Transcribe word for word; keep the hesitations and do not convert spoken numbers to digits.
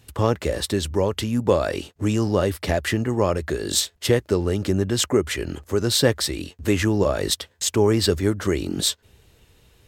Podcast is brought to you by Real Life Captioned Eroticas. Check the link in the description for the sexy, visualized stories of your dreams.